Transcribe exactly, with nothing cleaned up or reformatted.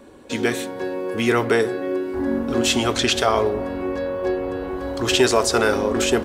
Příběh výroby ručního křišťálu, ručně zlaceného, ručně